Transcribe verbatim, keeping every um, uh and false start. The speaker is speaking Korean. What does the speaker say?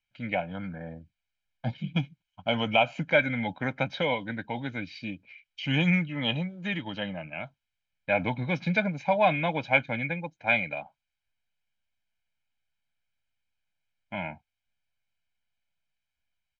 웃긴 게 아니었네. 아니 뭐 나스까지는 뭐 그렇다 쳐. 근데 거기서 씨 주행 중에 핸들이 고장이 났냐? 야, 너 그거 진짜 근데 사고 안 나고 잘 견인된 것도 다행이다. 어.